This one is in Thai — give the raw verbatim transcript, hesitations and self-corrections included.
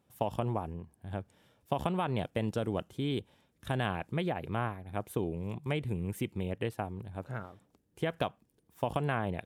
Falcon วันนะครับ Falcon วันเนี่ยเป็นจรวดที่ขนาดไม่ใหญ่มากนะครับสูงไม่ถึงสิบเมตรด้วยซ้ำนะครับเทียบกับ Falcon ไนน์เนี่ย